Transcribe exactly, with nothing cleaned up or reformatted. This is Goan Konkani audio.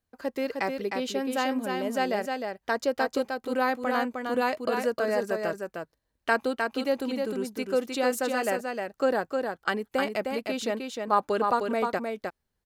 खातीर ऍप्लिकेशन जाय म्हणलें जाल्यार ताचे तातूंत पुरायपणान पुराय अर्ज तयार जातात. तातूंत कितें तुमी दुरुस्ती करची आसा जाल्यार करात आनी तें ऍप्लिकेशन वापरपाक मेळटा.